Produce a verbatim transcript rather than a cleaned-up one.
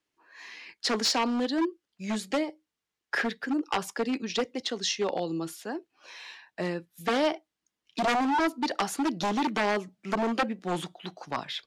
Çalışanların yüzde kırkının asgari ücretle çalışıyor olması e, ve inanılmaz bir aslında gelir dağılımında bir bozukluk var.